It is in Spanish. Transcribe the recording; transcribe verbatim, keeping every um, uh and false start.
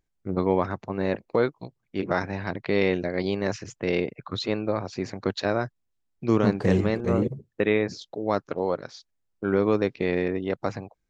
Luego vas a poner fuego y vas a dejar que la gallina se esté cociendo así sancochada Ok, durante al ok. menos tres, cuatro horas. Luego de que ya pasen